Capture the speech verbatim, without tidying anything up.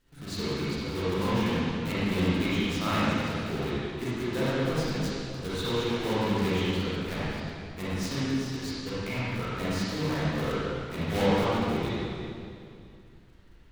facilities for promotion and engaging science afforded is the diversity of social organizations of the past and synthesis of Hamburg and still Hamburg and more